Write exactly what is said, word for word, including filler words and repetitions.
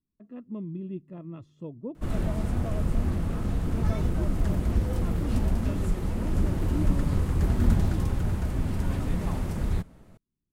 Masyarakat memilih karena sogok.